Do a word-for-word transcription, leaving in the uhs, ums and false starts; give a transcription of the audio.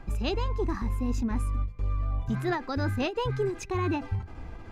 静電気が発生します。実はこの静電気の力で